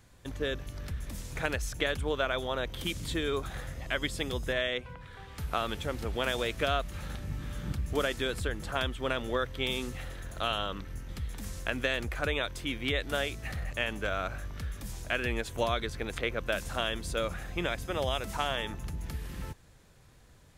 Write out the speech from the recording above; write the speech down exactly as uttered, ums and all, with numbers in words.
kind of schedule that I want to keep to every single day um, in terms of when I wake up, what I do at certain times when I'm working, um, and then cutting out T V at night and uh, editing this vlog is going to take up that time. So, you know, I spend a lot of time